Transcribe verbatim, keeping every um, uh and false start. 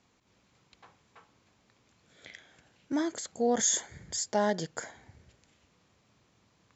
макс корж стадик